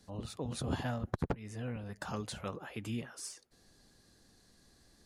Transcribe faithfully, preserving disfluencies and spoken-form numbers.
Festivals also help to preserve the cultural ideas.